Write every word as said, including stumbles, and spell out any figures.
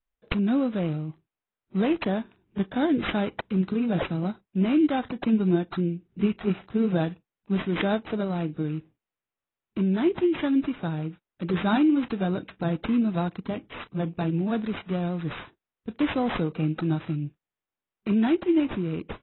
To no avail. Later, the current site in Cleversville, named after timber merchant Dietrich Kluwer, was reserved for the library. In nineteen seventy-five, a design was developed by a team of architects led by Moerdrich de Elvis, but this also came to nothing. In nineteen eighty-eight,